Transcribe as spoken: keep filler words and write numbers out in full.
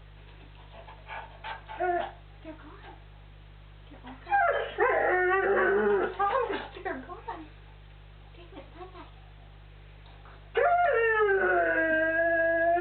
They're gone. They're all gone. Thomas, they're gone. David, bye-bye.